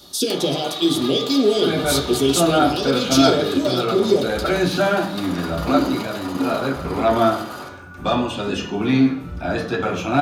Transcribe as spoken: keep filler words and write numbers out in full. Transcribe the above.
Santa Hat is making waves as they spend holiday cheer throughout New York. De prensa y de la plática de entrada del programa vamos a descubrir a este personaje.